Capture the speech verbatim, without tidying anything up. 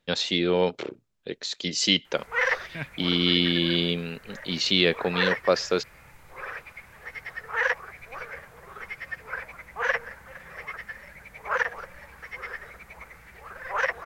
ha sido pff, exquisita. Y, y sí, he comido pastas.